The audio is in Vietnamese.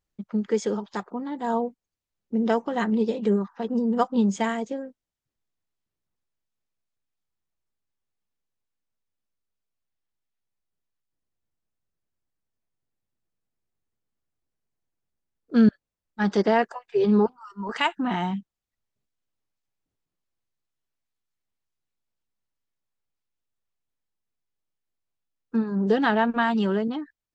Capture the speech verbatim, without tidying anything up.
ừm, cái sự học tập của nó đâu. Mình đâu có làm như vậy được, phải nhìn góc nhìn xa chứ. Ừm, mà thực ra câu chuyện mỗi người mỗi khác mà. Ừm, bữa nào drama nhiều lên nhá.